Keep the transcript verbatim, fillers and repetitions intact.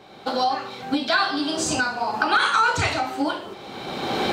the world without leaving Singapore. Among all types of food,